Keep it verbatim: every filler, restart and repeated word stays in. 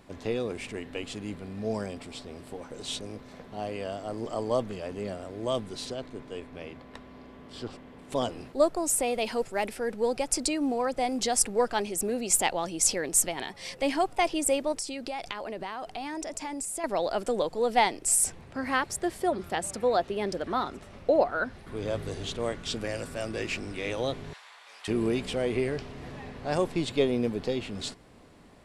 Taylor Street makes it even more interesting for us, and I, uh, I, I love the idea. I love the set that they've made. It's just fun. Locals say they hope Redford will get to do more than just work on his movie set while he's here in Savannah. They hope that he's able to get out and about and attend several of the local events. Perhaps the film festival at the end of the month, or... We have the historic Savannah Foundation Gala, two weeks right here. I hope he's getting invitations.